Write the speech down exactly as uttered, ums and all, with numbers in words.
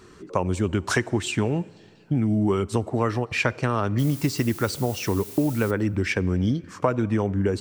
Par mesure de précaution, nous encourageons chacun à limiter ses déplacements sur le haut de la vallée de Chamonix. Pas de déambulation.